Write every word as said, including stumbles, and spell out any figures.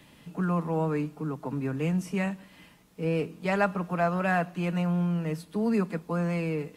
Vehículo, robo a vehículo con violencia. Eh, ya la Procuradora tiene un estudio que puede